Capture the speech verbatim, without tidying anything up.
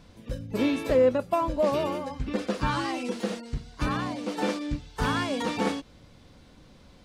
triste me pongo. Ay, ay, ay.